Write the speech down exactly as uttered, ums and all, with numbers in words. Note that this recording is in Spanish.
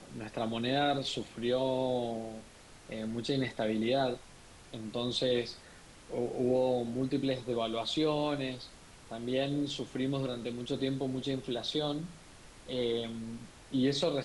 nuestra moneda sufrió eh, mucha inestabilidad, entonces hu- hubo múltiples devaluaciones, también sufrimos durante mucho tiempo mucha inflación, eh, y eso